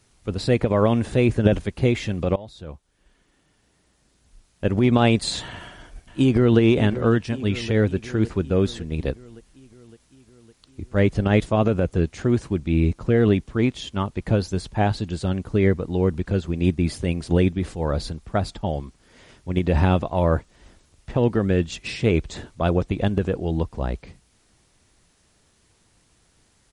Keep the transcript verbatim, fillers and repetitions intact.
for the sake of our own faith and edification, but also that we might eagerly and urgently share the truth with those who need it. We pray tonight, Father, that the truth would be clearly preached, not because this passage is unclear, but, Lord, because we need these things laid before us and pressed home. We need to have our pilgrimage shaped by what the end of it will look like.